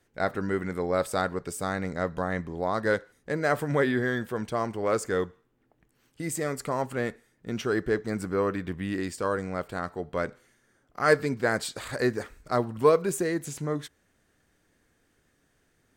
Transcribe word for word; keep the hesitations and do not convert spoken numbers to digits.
after moving to the left side with the signing of Brian Bulaga. And now from what you're hearing from Tom Telesco, he sounds confident in Trey Pipkins' ability to be a starting left tackle, but I think that's, it, I would love to say it's a smoke.